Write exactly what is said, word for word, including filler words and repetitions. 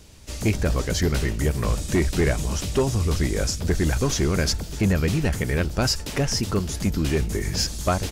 Estas vacaciones de invierno te esperamos todos los días desde las doce horas en Avenida General Paz, casi Constituyentes. Parque